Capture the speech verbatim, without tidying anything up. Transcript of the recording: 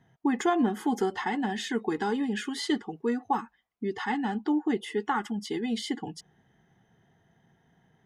为专门负责台南市轨道运输系统规划与台南都会区大众捷运系统